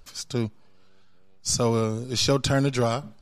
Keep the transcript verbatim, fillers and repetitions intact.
It's two. So uh, it's your turn to drive.